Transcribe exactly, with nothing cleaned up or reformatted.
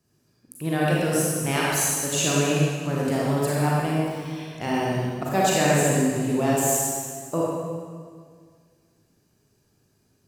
You know, I get those maps that show me where the downloads are happening, and I've got you guys in the U S. Oh,